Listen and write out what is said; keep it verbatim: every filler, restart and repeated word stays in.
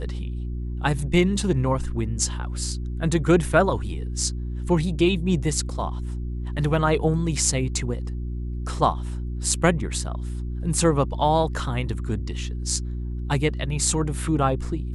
said he. "I've been to the North Wind's house, and a good fellow he is, for he gave me this cloth, and when I only say to it, 'Cloth, spread yourself, and serve up all kind of good dishes,' I get any sort of food I please.